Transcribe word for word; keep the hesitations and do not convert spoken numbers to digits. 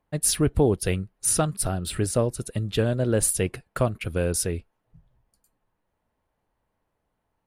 Its reporting sometimes resulted in journalistic controversy.